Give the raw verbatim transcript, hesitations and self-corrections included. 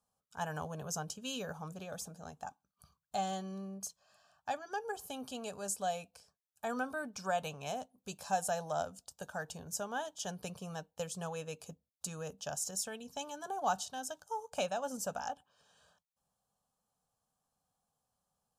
I don't know, when it was on T V or home video or something like that. And I remember thinking it was like, I remember dreading it because I loved the cartoon so much and thinking that there's no way they could do it justice or anything. And then I watched it and I was like, oh, okay, that wasn't so bad.